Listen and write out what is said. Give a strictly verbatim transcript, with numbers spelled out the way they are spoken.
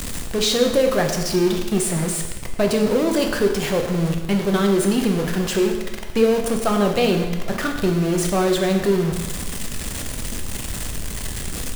They showed their gratitude, he says, by doing all they could to help me, and when I was leaving the country, the old Sultana Bain accompanied me as far as Rangoon.